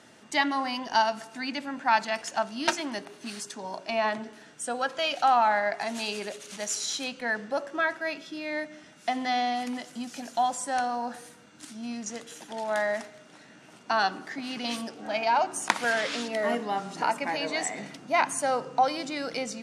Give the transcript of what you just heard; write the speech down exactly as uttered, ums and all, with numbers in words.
demoing of three different projects of using the Fuse tool. And so what they are, I made this shaker bookmark right here, and then you can also use it for um, creating layouts for in your I love pocket this, pages. Yeah, so all you do is you